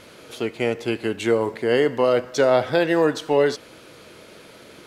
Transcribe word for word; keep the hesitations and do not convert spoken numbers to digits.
They can't take a joke, eh? But uh, anyways, boys.